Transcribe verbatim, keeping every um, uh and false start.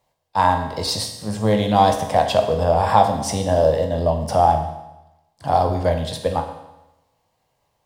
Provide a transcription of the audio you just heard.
And it's just, it was really nice to catch up with her. I haven't seen her in a long time. Uh, we've only just been like